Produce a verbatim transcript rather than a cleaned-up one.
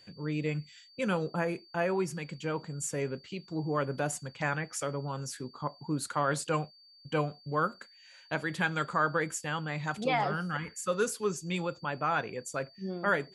reading. You know, I, I always make a joke and say the people who are the best mechanics are the ones who whose cars don't don't work. Every time their car breaks down, they have to yes. learn, right? So this was me with my body. It's like, mm. all right,